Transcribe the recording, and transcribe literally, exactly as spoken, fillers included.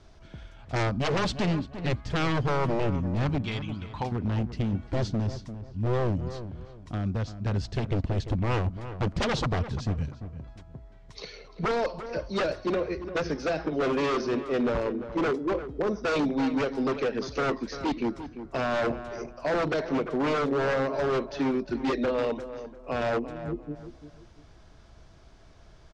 Uh, they're hosting a town hall meeting, navigating the COVID nineteen business woes um, that's, that is taking place tomorrow. Uh, tell us about this event. Well, uh, yeah, you know, it, that's exactly what it is. And, and um, you know, what, one thing we, we have to look at, historically speaking, uh, all the way back from the Korean War, all the way up to, to Vietnam, uh,